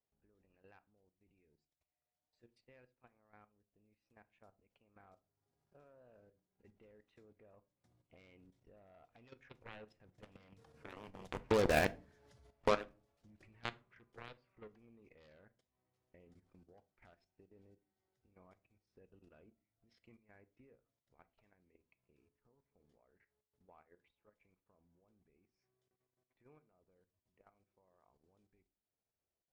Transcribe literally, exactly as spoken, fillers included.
uploading a lot more videos. So today I was playing around with the new snapshot that came out uh, a day or two ago, and uh, I know tripwires have been in for even before that, but you can have tripwires floating in the air, and you can walk past it, and it, you know, I can set a light. This gave me an idea. Why can't I make a telephone wire, wire stretching from one base to another down far on one big